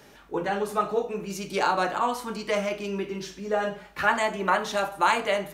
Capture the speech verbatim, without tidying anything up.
Und dann muss man gucken, wie sieht die Arbeit aus von Dieter Hecking mit den Spielern. Kann er die Mannschaft weiterentwickeln?